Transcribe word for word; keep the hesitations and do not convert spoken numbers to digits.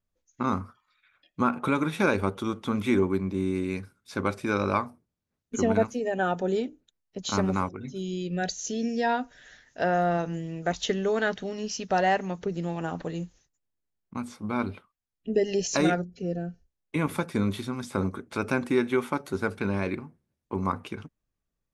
Ah, ma con la crociera hai fatto tutto un giro, quindi sei partita da là, più o Siamo meno? partiti da Napoli e ci Ah, da siamo Napoli? fatti Marsiglia, ehm, Barcellona, Tunisi, Palermo e poi di nuovo Napoli. Mazza, bello. E Bellissima la io, costiera. io infatti non ci sono mai stato, tra tanti viaggi che ho fatto sempre in aereo o in macchina.